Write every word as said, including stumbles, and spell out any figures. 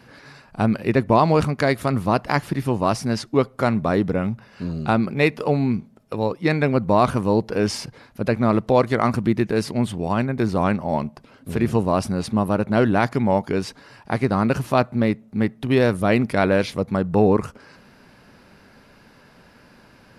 Um, het ek baie mooi gaan kyk van wat ek vir die volwassenes ook kan bybring, mm. um, net om, wel, een ding wat baie gewild is, wat ek nou al 'n paar keer aangebied het, is ons wine and design aand vir die volwassenes, maar wat dit nou lekker maak is, ek het hande gevat met, met twee wynkellers wat my borg,